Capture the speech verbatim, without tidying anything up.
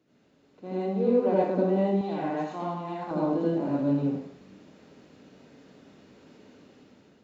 Can you recommend me a restaurant near Carlton Avenue?